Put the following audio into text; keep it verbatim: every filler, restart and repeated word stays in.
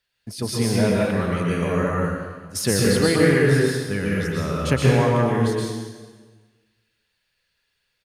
And still seeing that that army. They are the Cerebus Raiders, there's the Checkerwalkers,